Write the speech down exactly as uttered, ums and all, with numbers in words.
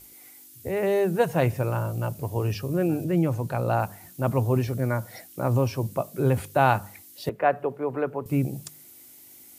Ε, δεν θα ήθελα να προχωρήσω. Δεν, δεν νιώθω καλά να προχωρήσω και να, να δώσω λεφτά σε κάτι το οποίο βλέπω ότι